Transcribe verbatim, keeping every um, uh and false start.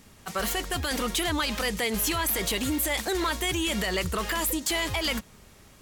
Perfectă pentru cele mai pretențioase cerințe în materie de electrocasnice, elect-